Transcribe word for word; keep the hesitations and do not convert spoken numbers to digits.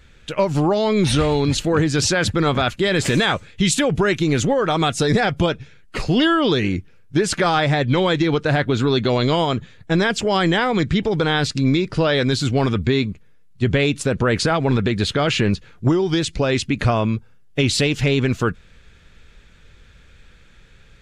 of wrong zones for his assessment of Afghanistan. Now, he's still breaking his word. I'm not saying that, but clearly this guy had no idea what the heck was really going on. And that's why now, I mean, people have been asking me, Clay, and this is one of the big debates that breaks out, one of the big discussions, will this place become a safe haven for